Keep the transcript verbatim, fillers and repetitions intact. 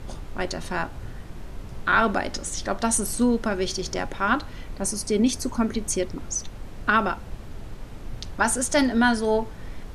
weiter verarbeitest. Ich glaube, das ist super wichtig, der Part, dass du es dir nicht zu kompliziert machst. Aber was ist denn immer so